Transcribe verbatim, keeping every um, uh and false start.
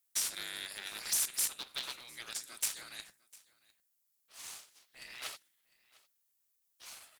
Essere, essere stata bella lunga la situazione. Eh,